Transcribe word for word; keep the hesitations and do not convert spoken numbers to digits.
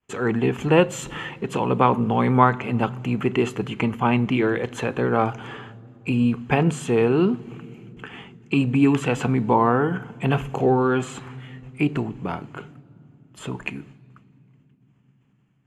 or leaflets. It's all about Neumark and activities that you can find here, et cetera. A pencil, a B O sesame bar, and of course, a tote bag. So cute.